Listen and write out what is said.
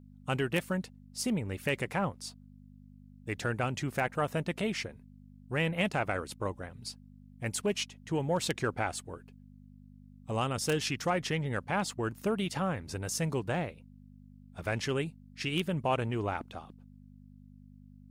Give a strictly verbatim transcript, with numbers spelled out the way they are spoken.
under different, seemingly fake accounts. They turned on two-factor authentication, ran antivirus programs, and switched to a more secure password. Alana says she tried changing her password thirty times in a single day. Eventually, she even bought a new laptop.